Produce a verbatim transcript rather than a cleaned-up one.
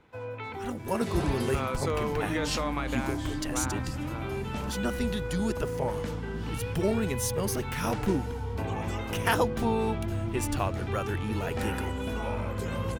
I don't want to go to a late uh, so pumpkin patch, you guys saw my Hugo protested. Last, uh, There's nothing to do at the farm. It's boring and smells like cow poop. Cow poop, his toddler brother Eli giggled.